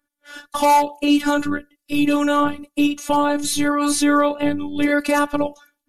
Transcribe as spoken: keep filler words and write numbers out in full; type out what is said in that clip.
Call eight hundred, eight oh nine, eight five zero zero and Lear Capital.